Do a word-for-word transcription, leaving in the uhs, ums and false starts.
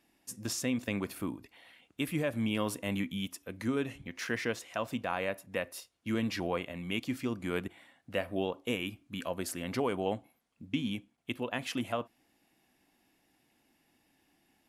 It's the same thing with food. If you have meals and you eat a good, nutritious, healthy diet that you enjoy and make you feel good, that will A, be obviously enjoyable, B, it will actually help